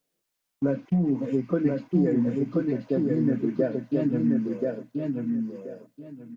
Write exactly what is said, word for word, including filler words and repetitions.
La tour est connectée à une petite cabine de gardien de lumière.